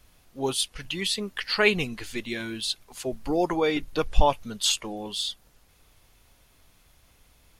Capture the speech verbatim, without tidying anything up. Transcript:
was producing training videos for Broadway department stores.